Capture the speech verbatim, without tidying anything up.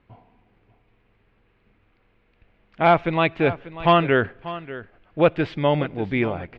I often like to, I often like ponder, to ponder what this moment will be like.